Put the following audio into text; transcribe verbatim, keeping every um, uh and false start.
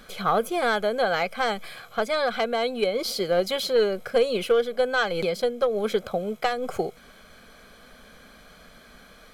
条件啊等等来看，好像还蛮原始的，就是可以说是跟那里野生动物是同甘苦。